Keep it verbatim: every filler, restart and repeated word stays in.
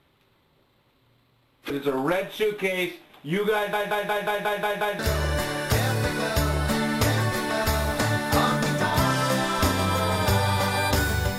It's a red suitcase. You guys, die, die, die, die, die, die, die.